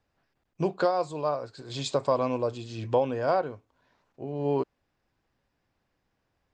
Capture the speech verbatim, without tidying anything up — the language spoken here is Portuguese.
No caso lá, a gente está falando lá de, de balneário, o,